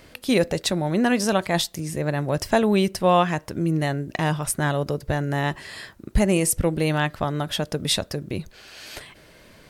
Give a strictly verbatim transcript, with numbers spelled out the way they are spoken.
Kijött egy csomó minden, hogy az a lakás tíz éve nem volt felújítva, hát minden elhasználódott benne, penész problémák vannak, stb. stb.